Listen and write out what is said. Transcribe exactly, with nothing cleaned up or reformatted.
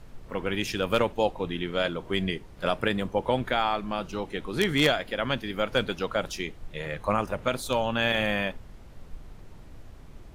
progredisci davvero poco di livello, quindi te la prendi un po' con calma, giochi e così via. È chiaramente divertente giocarci eh, con altre persone,